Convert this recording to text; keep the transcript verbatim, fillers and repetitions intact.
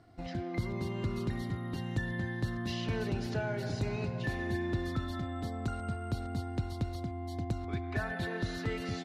Shooting stars in you.